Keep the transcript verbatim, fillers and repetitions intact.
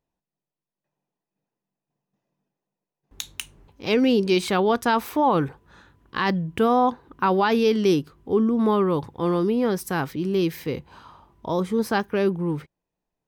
Ẹ̀rìn-Ìjẹ̀ṣà Waterfall, Àdó-Àwáyé Lake, Olúmọ Rock, Ọ̀rànmíyàn Staff, Ilé-Ifẹ̀, Ọ̀ṣun Sacred Grove.